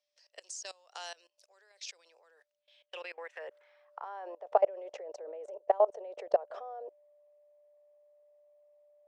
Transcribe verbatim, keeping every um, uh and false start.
And so um, order extra when you order. It'll be worth it. Um, the phytonutrients are amazing. balance of nature dot com.